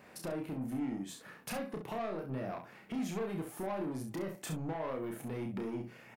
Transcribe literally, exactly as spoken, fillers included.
mistaken views. Take the pilot now. He's ready to fly to his death tomorrow if need be,